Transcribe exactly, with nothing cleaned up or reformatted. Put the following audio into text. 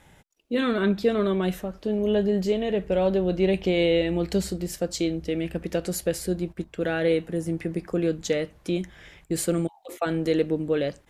Io non, anch'io non ho mai fatto nulla del genere, però devo dire che è molto soddisfacente. Mi è capitato spesso di pitturare, per esempio, piccoli oggetti. Io sono molto fan delle bombolette.